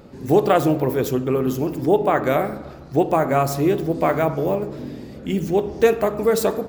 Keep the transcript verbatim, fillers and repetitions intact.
Vou trazer um professor de Belo Horizonte, vou pagar, vou pagar as redes, vou pagar a bola e vou tentar conversar com o